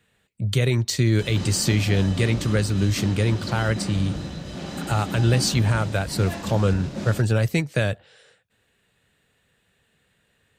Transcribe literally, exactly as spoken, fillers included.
getting to a decision, getting to resolution, getting clarity, uh, unless you have that sort of common reference. And I think that